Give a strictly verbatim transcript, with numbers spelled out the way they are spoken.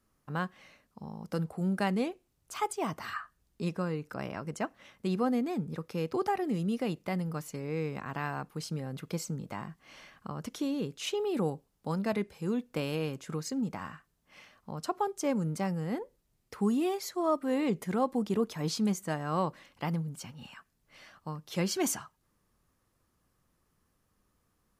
아마 어, 어떤 공간을 차지하다. 이거일 거예요. 그죠? 근데 이번에는 이렇게 또 다른 의미가 있다는 것을 알아보시면 좋겠습니다. 어, 특히 취미로 뭔가를 배울 때 주로 씁니다. 어, 첫 번째 문장은 도예 수업을 들어보기로 결심했어요. 라는 문장이에요. 어, 결심했어.